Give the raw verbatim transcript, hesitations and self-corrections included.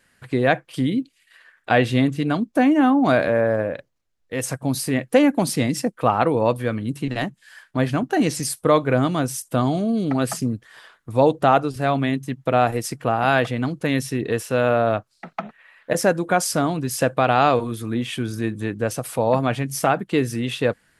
Porque aqui a gente não tem, não, é, é, essa consciência. Tem a consciência, claro, obviamente, né? Mas não tem esses programas tão, assim, voltados realmente para reciclagem, não tem esse, essa, essa educação de separar os lixos de, de- dessa forma. A gente sabe que existe